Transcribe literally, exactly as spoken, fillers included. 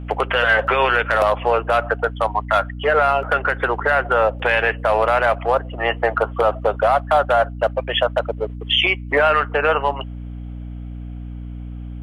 făcute găurile care au fost date pentru a monta schela. Încă se lucrează pe restaurarea porții, nu este încă gata, dar se apropie și asta către sfârșit. Iar ulterior vom